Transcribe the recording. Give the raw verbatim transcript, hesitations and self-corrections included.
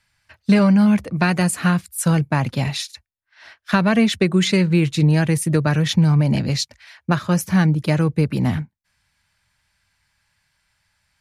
لئونارد بعد از هفت سال برگشت. خبرش به گوش ویرجینیا رسید و براش نامه نوشت و خواست همدیگر رو ببینن.